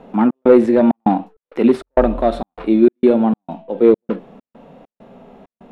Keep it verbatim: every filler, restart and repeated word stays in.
మండల వైజ్గా మనం తెలుసుకోవడం కోసం ఈ వీడియో మనం ఉపయోగపడుతుంది.